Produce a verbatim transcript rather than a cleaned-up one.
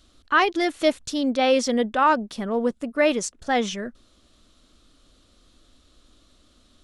I'd live fifteen days in a dog kennel with the greatest pleasure.